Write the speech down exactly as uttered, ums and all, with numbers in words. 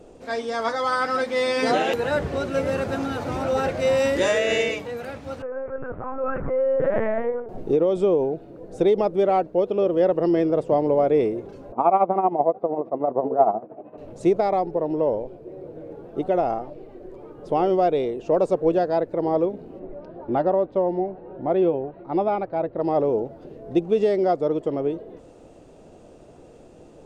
కయ్య భగవానుడికి జై విరాట్ పోతుల వీరబ్రహ్మేంద్ర స్వామి వారికి జై విరాట్ పోతుల వీరబ్రహ్మేంద్ర స్వామి వారికి జై. ఈరోజు శ్రీమద్ విరాట్ పోతులూరు వీరబ్రహ్మేంద్ర స్వాముల వారి ఆరాధనా మహోత్సవం సందర్భంగా సీతారాంపురంలో ఇక్కడ స్వామివారి షోడశ పూజా కార్యక్రమాలు, నగరోత్సవము మరియు అన్నదాన కార్యక్రమాలు దిగ్విజయంగా జరుగుతున్నవి.